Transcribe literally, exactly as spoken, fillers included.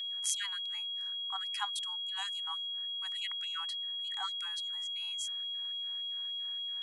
silently, on a comfortable diagonal, with head bowed and elbows on his knees.